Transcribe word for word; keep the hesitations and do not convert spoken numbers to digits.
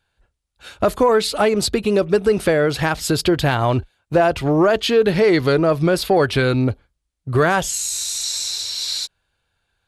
Of course, I am speaking of Middling Fair's half-sister town, that wretched haven of misfortune, Grass...